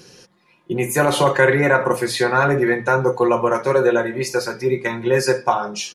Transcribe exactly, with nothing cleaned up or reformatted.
Iniziò la sua carriera professionale diventando collaboratore della rivista satirica inglese "Punch".